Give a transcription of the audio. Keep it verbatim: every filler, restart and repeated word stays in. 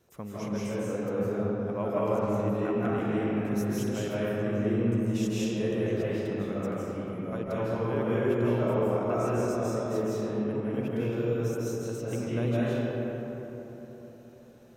vom Geschwätz, aber auch einfach in den abgelegenen Küstenstreifen, die sich ständig recht Waldtaucher möchte auch alles, was man möchte, ist das Ding gleich.